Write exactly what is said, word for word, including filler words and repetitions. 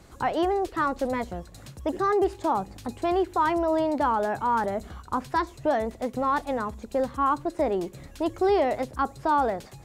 or even countermeasures. They can't be stopped. A twenty-five million dollar order of such drones is not enough to kill half a city. Nuclear is obsolete.